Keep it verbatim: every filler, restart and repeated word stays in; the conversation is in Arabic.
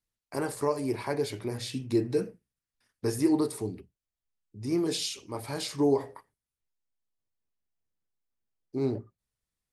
انا في رايي الحاجه شكلها شيك جدا، بس دي اوضه فندق، دي مش ما فيهاش روح. امم